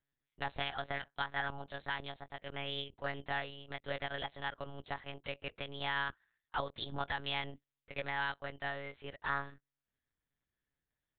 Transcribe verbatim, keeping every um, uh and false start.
no sé, o sea, pasaron muchos años hasta que me di cuenta y me tuve que relacionar con mucha gente que tenía autismo también, que me daba cuenta de decir, ah,